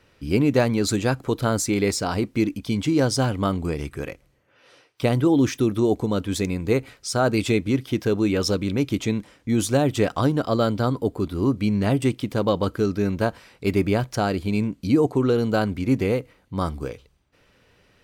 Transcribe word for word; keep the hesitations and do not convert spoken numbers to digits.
yeniden yazacak potansiyele sahip bir ikinci yazar Manguel'e göre. Kendi oluşturduğu okuma düzeninde sadece bir kitabı yazabilmek için yüzlerce aynı alandan okuduğu binlerce kitaba bakıldığında edebiyat tarihinin iyi okurlarından biri de Manguel.